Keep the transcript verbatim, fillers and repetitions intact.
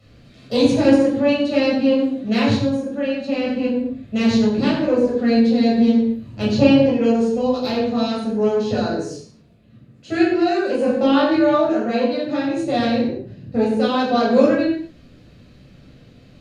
East Coast Supreme Champion, National Supreme Champion, National Capital Supreme Champion, and champion of the small A-class and Royal Shows. True Blue is a five-year-old Arabian Pony Stallion who is sired by Wilderton